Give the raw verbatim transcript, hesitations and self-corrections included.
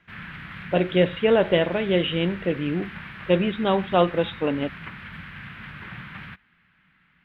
perquè ací a la Terra hi ha gent que diu que ha vist naus d'altres planetes.